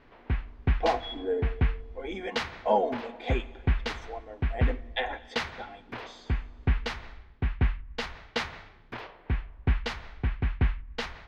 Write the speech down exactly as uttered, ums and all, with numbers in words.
popular, or even own a cape to perform a random act of kindness.